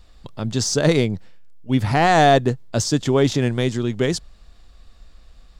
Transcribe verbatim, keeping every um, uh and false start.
I'm just saying we've had a situation in Major League Baseball